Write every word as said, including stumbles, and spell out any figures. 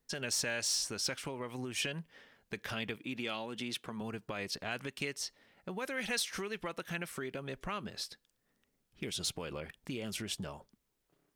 and assess the sexual revolution, the kind of ideologies promoted by its advocates, and whether it has truly brought the kind of freedom it promised. Here's a spoiler. The answer is no.